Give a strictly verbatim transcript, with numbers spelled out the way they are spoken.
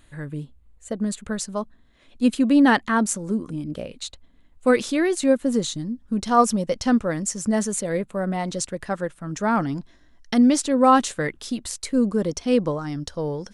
Hervey, said Mister Percival, if you be not absolutely engaged. For here is your physician, who tells me that temperance is necessary for a man just recovered from drowning, and Mister Rochfort keeps too good a table, I am told,